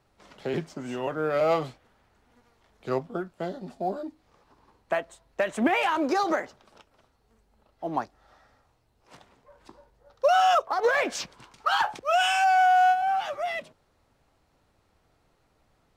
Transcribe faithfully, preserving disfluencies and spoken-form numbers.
Paid to the order of Gilbert Van Horn? That's, that's me, I'm Gilbert. Oh my. Woo! I'm rich! Ah! Woo! I'm rich!